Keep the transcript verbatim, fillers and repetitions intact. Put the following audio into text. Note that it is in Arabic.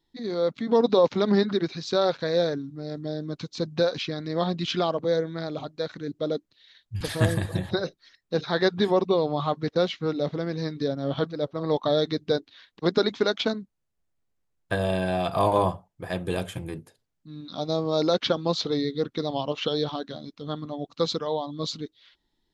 في في برضه افلام هندي بتحسها خيال، ما, ما, ما تتصدقش يعني، واحد يشيل عربيه يرميها لحد اخر البلد. انت فاهم؟ الحاجات دي برضه ما حبيتهاش في الافلام الهندي يعني، انا بحب الافلام الواقعيه جدا. طب انت ليك في الاكشن؟ اه، آه، بحب الاكشن جدا. مم، انا الاكشن مصري غير كده ما اعرفش اي حاجه يعني، انت فاهم، انا مقتصر قوي على المصري.